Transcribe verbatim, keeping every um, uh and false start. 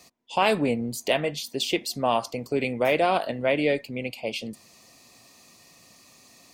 High winds damaged the ship's mast including radar and radio communications.